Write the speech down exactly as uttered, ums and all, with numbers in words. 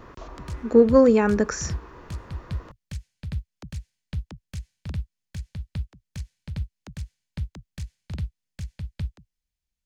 google яндекс